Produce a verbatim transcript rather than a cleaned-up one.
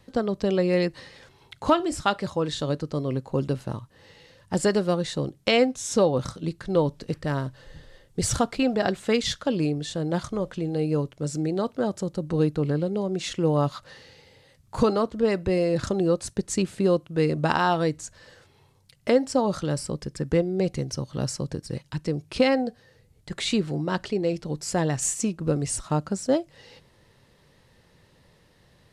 אתה נותן לילד, כל משחק יכול לשרת אותנו לכל דבר. אז זה דבר ראשון. אין צורך לקנות את המשחקים באלפי שקלים, שאנחנו הקלינאיות מזמינות מארצות הברית, עולה לנו המשלוח, קונות בחנויות ספציפיות בארץ. אין צורך לעשות את זה, באמת אין צורך לעשות את זה. אתם כן תקשיבו מה הקלינאית רוצה להשיג במשחק הזה,